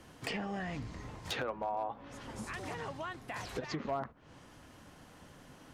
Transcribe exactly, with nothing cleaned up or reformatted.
Killing! Kill them all. I'm gonna want that. That's too far.